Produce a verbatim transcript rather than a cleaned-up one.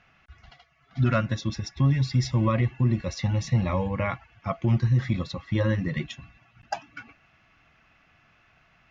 Durante sus estudios hizo varias publicaciones en la obra "Apuntes de filosofía del derecho".